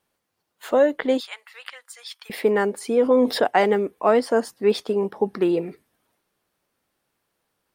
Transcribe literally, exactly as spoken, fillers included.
Folglich entwickelt sich die Finanzierung zu einem äußerst wichtigen Problem.